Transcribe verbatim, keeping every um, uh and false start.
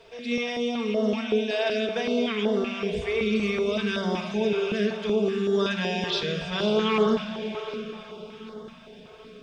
يوم لا بيع فيه ولا خلة ولا شفاعة